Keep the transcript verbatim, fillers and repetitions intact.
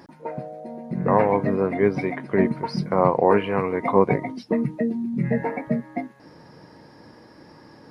None of the music clips are original recordings.